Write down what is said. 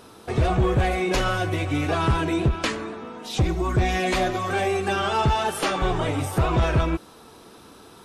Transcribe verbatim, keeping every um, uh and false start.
యముడైనా దిగిరాని శివుడే ఎదురైనా సమమై సమరం